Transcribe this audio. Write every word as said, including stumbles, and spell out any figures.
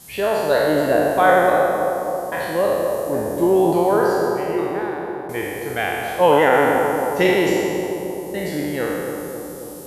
She also that uses that fire look with dual doors. And you have knitting to match. Oh yeah. Take these things we, you know,